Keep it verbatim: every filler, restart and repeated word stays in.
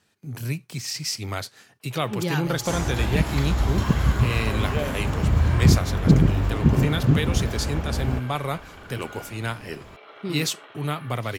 riquísimas. Y claro, pues ya tiene ves. un restaurante de yakiniku en la que hay pues, mesas en las que tú te lo cocinas, pero si te sientas en barra, te lo cocina él. Mm. Y es una barbaridad.